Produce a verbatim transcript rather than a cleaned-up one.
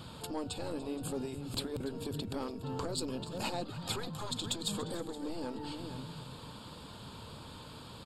Montana, named for the three hundred fifty pound president, had three prostitutes for every man.